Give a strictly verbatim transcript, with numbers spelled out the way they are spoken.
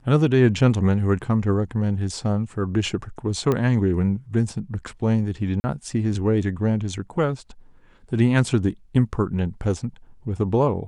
Another day, a gentleman who had come to recommend his son for a bishopric was so angry when Vincent explained that he did not see his way to grant his request that he answered the impertinent peasant with a blow.